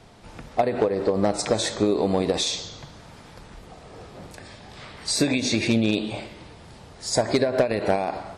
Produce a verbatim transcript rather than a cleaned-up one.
あれこれと懐かしく思い出し、過ぎし日に先立たれた